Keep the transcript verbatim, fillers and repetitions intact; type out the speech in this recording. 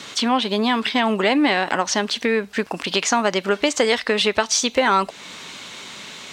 Effectivement, j'ai gagné un prix à Angoulême. Alors c'est un petit peu plus compliqué que ça, on va développer. C'est-à-dire que j'ai participé à un